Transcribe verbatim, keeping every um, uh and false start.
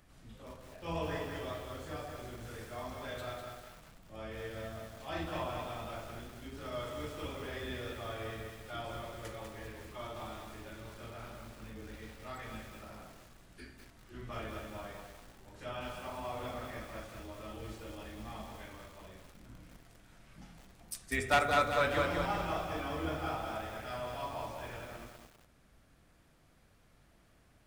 Tuohon liittyvä olisi jatkokysymys, eli onko teillä vai aikaa aletaan tästä nyt just tullut ideoita tai tämä on työkalukeita, kun kaataan, miten onko se tähän niin jotenkin rakennetta tähän ympärille vai onko se aina samaa ylärakentaistelua tai luistella niin kuin mä oon kokenut paljon? Siis tarkoittaa, että joo,